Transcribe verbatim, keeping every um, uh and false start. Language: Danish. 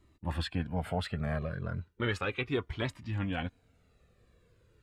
hvor, forskel, hvor forskellen er eller eller andet. Men hvis der ikke rigtig er plads til de her nuancer,